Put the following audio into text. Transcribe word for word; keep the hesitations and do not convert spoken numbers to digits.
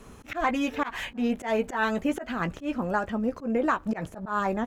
ค่ะดีค่ะดีใจจังที่สถานที่ของเราทำให้คุณได้หลับอย่างสบายนะ